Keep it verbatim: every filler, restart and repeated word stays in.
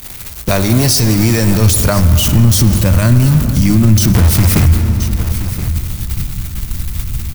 La línea se divide en dos tramos, uno subterráneo y uno en superficie.